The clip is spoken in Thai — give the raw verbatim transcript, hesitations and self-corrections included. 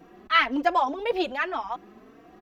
อ่ะมึงจะบอกมึงไม่ผิดงั้นหรอ